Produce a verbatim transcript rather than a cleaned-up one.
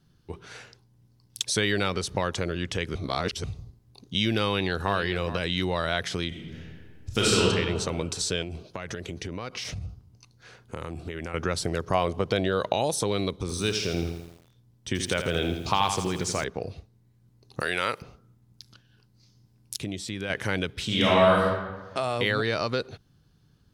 Say you're now this bartender, you take them by, you know in your heart, you know that you are actually facilitating someone to sin by drinking too much, um, maybe not addressing their problems, but then you're also in the position to step in and possibly disciple. Are you not? Can you see that kind of P R uh, area of it?